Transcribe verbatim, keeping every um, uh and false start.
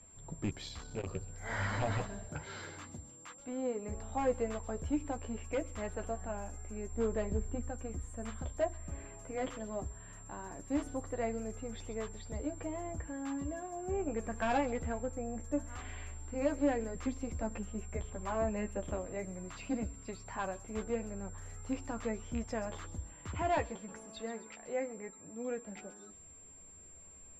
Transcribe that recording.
Би биш. Би нэг тухайд энэ гоё TikTok хийх гээд найз залуутаа тэгээд би өөрөө аягүй TikTok хийх сонирхолтой. Тэгэл нөгөө Facebook дээр аягүй нэг тиймшлэг ярьж байна. You can call me ингээд гараа ингээд тавьгууд ингээд. Тэгээ би яг нөгөө тэр TikTok хийх гээл манай найз залуу яг ингээд чихэр идчихэж таараа. Тэгээ би яг нөгөө TikTok яг хийж байгаа л хараа гэл ингэсэн чи яг яг ингээд нүрээ тавьсан.